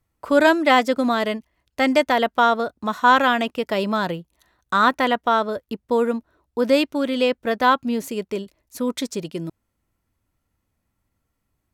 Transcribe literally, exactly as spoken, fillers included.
ഖുറം രാജകുമാരൻ തന്റെ തലപ്പാവ് മഹാറാണയ്ക്ക് കൈമാറി, ആ തലപ്പാവ് ഇപ്പോഴും ഉദയ്‌പൂരിലെ പ്രതാപ് മ്യൂസിയത്തിൽ സൂക്ഷിച്ചിരിക്കുന്നു.